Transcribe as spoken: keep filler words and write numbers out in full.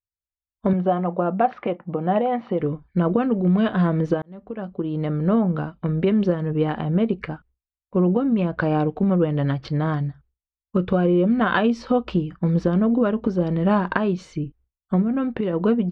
Omuzaano gwa basketball nari ensero nagwo ni gumwe aha mizaano ekurakurine munonga omu by'emizaano bya Amerika kuruga omu myaka ya rukumi rwenda na kinaana. Otwariremu na ice hockey, omuzaano ogu barikuzaanira aha ice hamwe n'omupiira gw'ebigyere